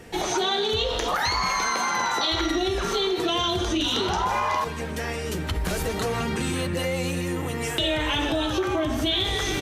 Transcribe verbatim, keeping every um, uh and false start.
Sully and Winston Balsi. Here I'm going to present